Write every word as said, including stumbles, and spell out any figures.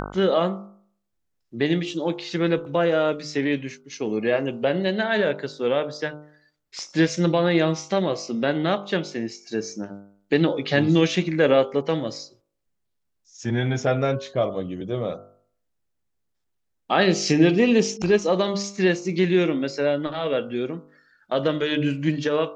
attığı an benim için o kişi böyle bayağı bir seviye düşmüş olur. Yani benimle ne alakası var abi, sen stresini bana yansıtamazsın. Ben ne yapacağım senin stresine? Beni o- kendini o şekilde rahatlatamazsın. Sinirini senden çıkarma gibi değil mi? Aynı sinir değil de stres, adam stresli geliyorum mesela, ne haber diyorum. Adam böyle düzgün cevap